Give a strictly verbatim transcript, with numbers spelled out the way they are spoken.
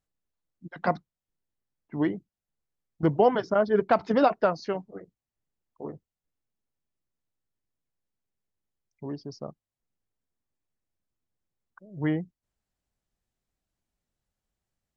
De cap- oui, de bons messages et de captiver l'attention. Oui, oui, oui, c'est ça. Oui,